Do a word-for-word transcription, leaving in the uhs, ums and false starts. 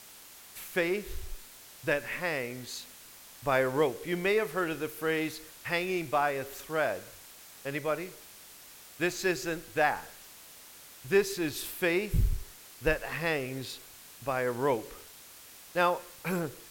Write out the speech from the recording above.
Faith that hangs by a rope. You may have heard of the phrase hanging by a thread. Anybody? This isn't that. This is faith that hangs by a rope. Now,